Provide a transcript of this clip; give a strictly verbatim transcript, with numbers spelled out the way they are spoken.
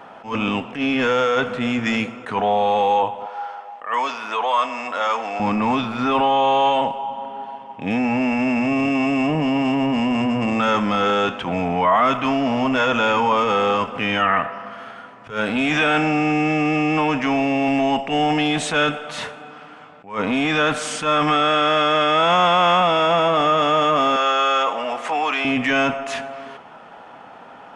ملقيات ذكرا عذرا أو نذرا إنما توعدون لواقع فإذا النجوم طمست وإذا السماء فرجت